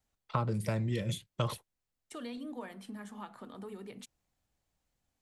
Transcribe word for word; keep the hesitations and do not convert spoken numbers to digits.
哈本三面，然后就连英国人听他说话可能都有点